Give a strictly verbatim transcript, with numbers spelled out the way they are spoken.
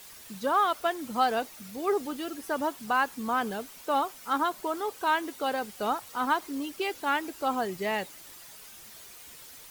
जँ अपन घरक बूढ़ बुजुर्ग सभक बात मानब तँ अहाँ कोनो काण्ड करब तँ अहाँक नीके काण्ड कहल जायत।